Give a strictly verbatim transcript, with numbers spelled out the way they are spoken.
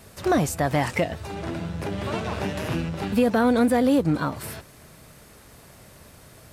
Meisterwerke. Wir bauen unser Leben auf.